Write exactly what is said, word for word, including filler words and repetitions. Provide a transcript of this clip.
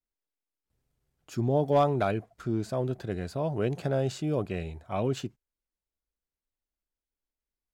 주먹왕 랄프 사운드 트랙에서 When Can I See You Again, 아울시